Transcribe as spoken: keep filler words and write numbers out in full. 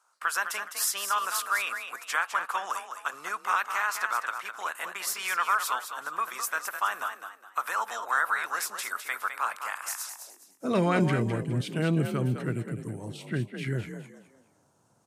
Presenting Scene on the Screen with Jacqueline Coley, a new podcast about the people at N B C Universal and the movies that define them. Available wherever you listen to your favorite podcasts. Hello, I'm Joe Morgenstern, the film critic of the Wall Street Journal.